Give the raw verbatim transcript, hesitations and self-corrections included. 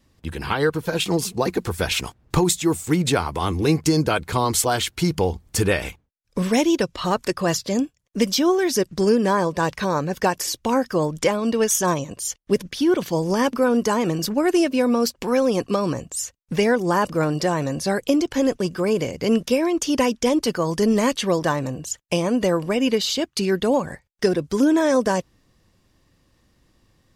You can hire professionals like a professional. Post your free job on linkedin dot com slash people today. Ready to pop the question? The jewelers at Blue Nile dot com have got sparkle down to a science with beautiful lab-grown diamonds worthy of your most brilliant moments. Their lab-grown diamonds are independently graded and guaranteed identical to natural diamonds, and they're ready to ship to your door. Go to Blue Nile dot com.